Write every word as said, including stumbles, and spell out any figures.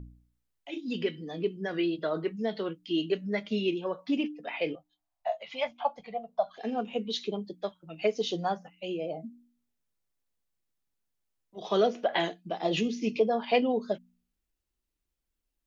اي جبنه، جبنه بيضاء، جبنه تركي، جبنه كيري. هو الكيري بتبقى حلوه. أه، في ناس بتحط كريمه طبخ، انا ما بحبش كريمه الطبخ، ما بحسش انها صحيه يعني. وخلاص بقى بقى جوسي كده وحلو وخفيف.